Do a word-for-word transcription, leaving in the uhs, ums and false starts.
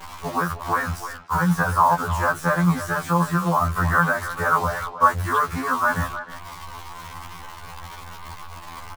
With Quince, Quince has all the jet-setting essentials you'd want for your next getaway, like European linen,